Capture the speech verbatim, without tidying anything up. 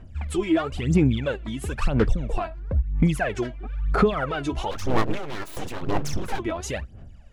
足以让田径迷们一次看个痛快。预赛中，科尔曼就跑出了六秒四九的出色表现。